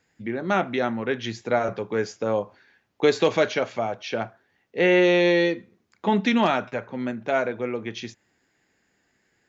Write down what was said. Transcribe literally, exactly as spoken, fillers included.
ma abbiamo registrato questo, questo faccia a faccia e continuate a commentare quello che ci